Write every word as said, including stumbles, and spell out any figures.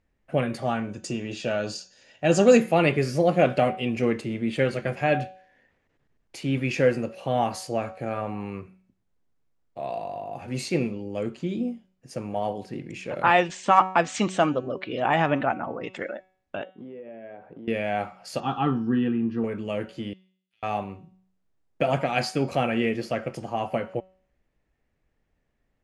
point in time, the T V shows. And it's like really funny because it's not like I don't enjoy T V shows. Like I've had T V shows in the past, like um oh, have you seen Loki? It's a Marvel T V show. I've saw I've seen some of the Loki. I haven't gotten all the way through it, but Yeah, yeah. So I, I really enjoyed Loki. Um, but like I still kind of yeah, just like got to the halfway point